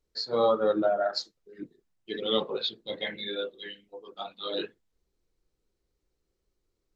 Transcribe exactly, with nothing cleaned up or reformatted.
Eso de verdad era súper. Yo creo que por eso fue que en mi vida tuvimos tanto él.